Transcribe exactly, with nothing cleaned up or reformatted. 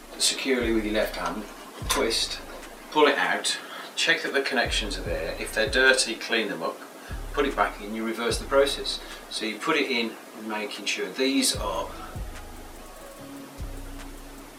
securely with your left hand, twist, pull it out, check that the connections are there. If they're dirty, clean them up, put it back in, you reverse the process. So you put it in, making sure these are